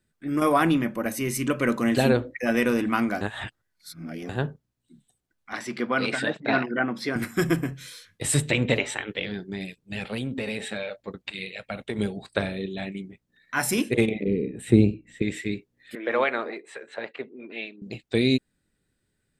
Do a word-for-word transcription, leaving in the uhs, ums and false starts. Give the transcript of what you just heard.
un nuevo anime, por así decirlo, pero con el fin Claro. verdadero del manga. Ajá. Ahí es. Ajá. Así que bueno, tal Eso vez sea una está, gran opción. eso está interesante, me, me, me reinteresa porque aparte me gusta el anime. ¿Ah, sí? Eh, sí, sí, sí. Qué Pero bien. bueno, eh, sa- sabes que estoy